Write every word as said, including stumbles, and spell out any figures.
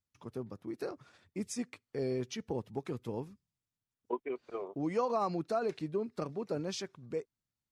כותב בטוויטר. איציק צ'יפרוט, בוקר טוב. בוקר טוב. הוא יו"ר העמותה לקידום תרבות הנשק